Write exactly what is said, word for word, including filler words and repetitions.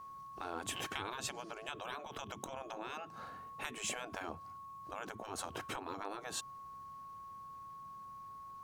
아, 아직 투표 안 하신 분들은요, 노래 한 곡 더 듣고 오는 동안 해주시면 돼요. 노래 듣고 와서 투표 마감하겠습니다.